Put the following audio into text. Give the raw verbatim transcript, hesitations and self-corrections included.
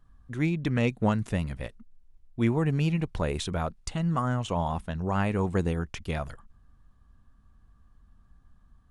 Agreed to make one thing of it. We were to meet at a place about ten miles off and ride over there together.